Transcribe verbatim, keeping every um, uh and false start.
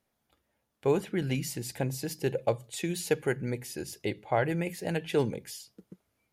Both releases consisted of two separate mixes, a party mix and a chill mix.